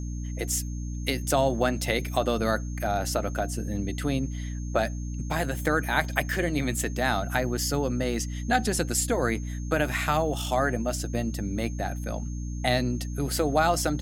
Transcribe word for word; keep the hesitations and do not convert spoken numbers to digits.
It's it's all one take, although there are uh, subtle cuts in between. But by the third act, I couldn't even sit down. I was so amazed, not just at the story, but of how hard it must have been to make that film. And so while sometimes